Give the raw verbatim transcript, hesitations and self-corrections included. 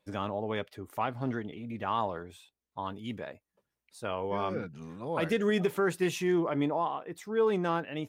It's gone all the way up to five hundred eighty dollars on eBay. So um, I did read the first issue. I mean, it's really not anything